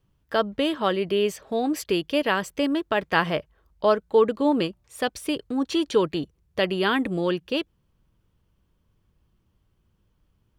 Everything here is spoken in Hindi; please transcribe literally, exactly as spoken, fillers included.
कब्बे हॉलिडेज़ होम स्टे के रास्ते में पड़ता है और कोडगु में सबसे ऊँची चोटी, तडियांडमोल के